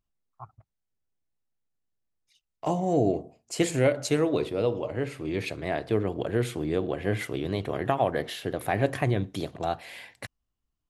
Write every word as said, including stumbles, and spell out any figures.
哦，其实其实我觉得我是属于什么呀？就是我是属于我是属于那种绕着吃的，凡是看见饼了。